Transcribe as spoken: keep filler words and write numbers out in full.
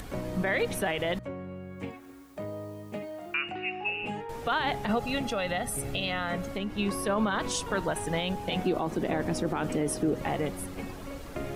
Very excited. But I hope you enjoy this, and thank you so much for listening. Thank you also to Erica Cervantes, who edits